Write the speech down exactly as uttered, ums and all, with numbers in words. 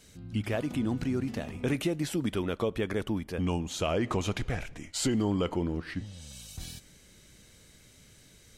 I carichi non prioritari. Richiedi subito una copia gratuita. Non sai cosa ti perdi se non la conosci.